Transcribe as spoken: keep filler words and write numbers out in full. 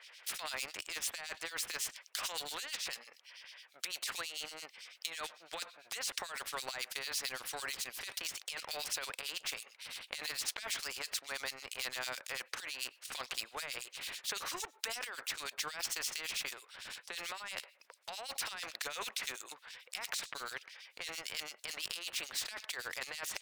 find is that there's this collision between, you know, what this part of her life is in her forties and fifties and also aging. And it especially hits women in a, a pretty funky way. So who better to address this issue than my all-time go-to expert in, in, in the aging sector, and that's